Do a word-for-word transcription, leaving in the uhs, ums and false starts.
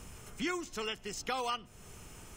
Refuse to let this go on.